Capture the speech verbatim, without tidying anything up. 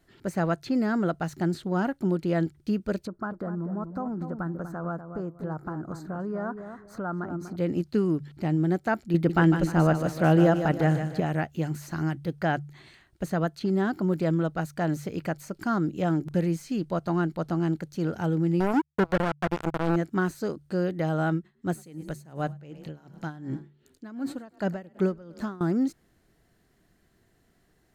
Pesawat Cina melepaskan suar, kemudian dipercepat dan memotong di depan pesawat P delapan Australia selama insiden itu dan menetap di depan pesawat Australia pada jarak yang sangat dekat. Pesawat Cina kemudian melepaskan seikat sekam yang berisi potongan-potongan kecil aluminium, beberapa di antaranya masuk ke dalam mesin pesawat P delapan. Namun surat kabar Global Times